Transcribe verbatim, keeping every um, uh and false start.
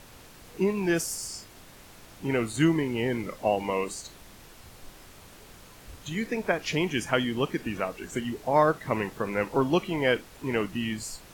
in this, you know, zooming in almost, do you think that changes how you look at these objects, that you are coming from them, or looking at, you know, these